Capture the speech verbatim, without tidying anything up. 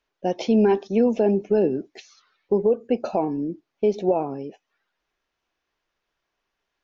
That he met Yvonne Brooks, who would become his wife.